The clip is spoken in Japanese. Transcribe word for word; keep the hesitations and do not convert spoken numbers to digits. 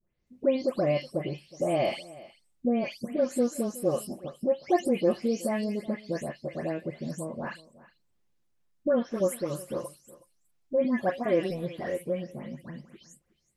で、とかやったりして、で、そうそうそうそう、どっちかというと教えてあげる立場だったから、私の方が。そうそうそうそう。で、なんか頼りにされてみたいな感じ。